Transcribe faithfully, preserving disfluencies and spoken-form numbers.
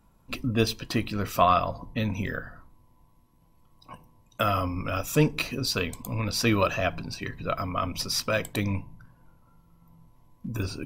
this particular file in here. Um, I think, let's see, I'm going to see what happens here, because I'm, I'm suspecting this